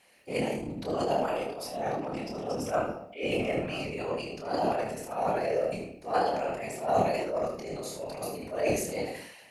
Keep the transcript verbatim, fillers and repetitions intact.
era en toda la pared, o sea, era como que nosotros estábamos en el medio y toda la pared estaba alrededor, y toda la parte que estaba alrededor de nosotros, y por ahí se